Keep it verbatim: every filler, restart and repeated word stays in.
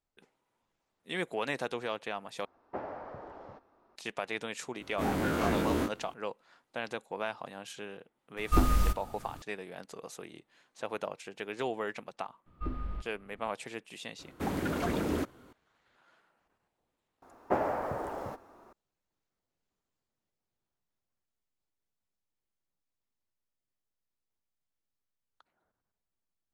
因为国内它都是要这样嘛，小只把这个东西处理掉，然后让它猛猛的长肉。但是在国外好像是违反了一些保护法之类的原则，所以才会导致这个肉味这么大。这没办法，确实局限性。